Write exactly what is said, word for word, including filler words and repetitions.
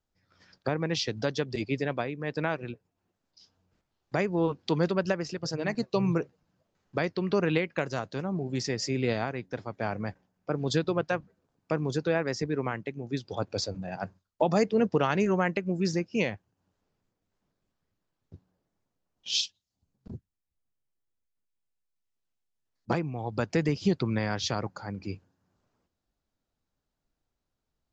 यार मैंने शिद्दत जब देखी थी ना भाई, मैं इतना रिल... भाई वो तुम्हें तो मतलब इसलिए पसंद है ना कि तुम, भाई तुम तो रिलेट कर जाते हो ना मूवी से, इसीलिए यार एक तरफा प्यार में। पर मुझे तो मतलब, पर मुझे तो यार वैसे भी रोमांटिक मूवीज बहुत पसंद है यार। और भाई तूने पुरानी रोमांटिक मूवीज देखी है? श- भाई मोहब्बतें देखी है तुमने यार शाहरुख खान की?